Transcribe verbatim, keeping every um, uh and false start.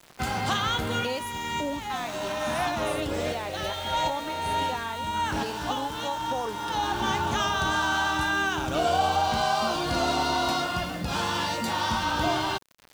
Es un área subsidiaria comercial del grupo Volta.